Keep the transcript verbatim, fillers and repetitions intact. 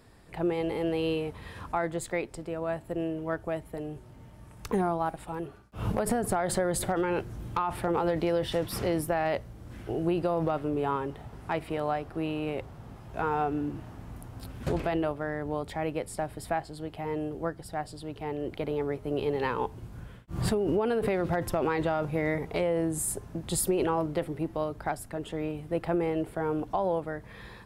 Come in and they are just great to deal with and work with, and they're a lot of fun. What sets our service department off from other dealerships is that we go above and beyond. I feel like we um, will bend over, we'll try to get stuff as fast as we can, work as fast as we can, getting everything in and out. So one of the favorite parts about my job here is just meeting all the different people across the country. They come in from all over.